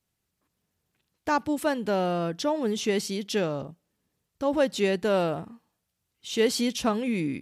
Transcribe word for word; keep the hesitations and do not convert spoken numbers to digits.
大部分的中文学习者都会觉得学习成语